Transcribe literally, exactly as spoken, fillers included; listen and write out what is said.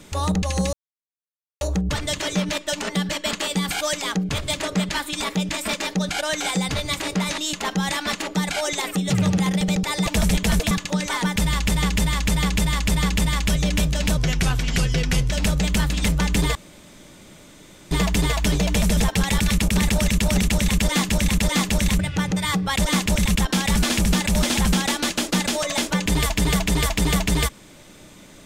popo. Cuando yo le meto en una bebé queda sola. Entre doble paso y la gente se descontrola. Las nenas están listas para machucar bolas. Y los hombres reventan la doble paso y la cola. Pa' atrás, tras, tras, tras, tras, tras, tras. Yo le meto doble paso y yo le meto doble paso y la pa' atrás. Tras, tras, yo le meto la para machucar bol, bol, bola, tras, bola, tras, bola, pre pa' atrás, para atrás, bola, ta para machucar bola, para machucar bola, pa' atrás, tras, tras, tras, tras.